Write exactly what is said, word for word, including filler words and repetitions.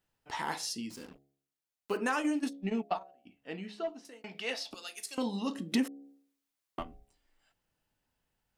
past season. But now you're in this new body, and you still have the same gifts, but like it's gonna look different.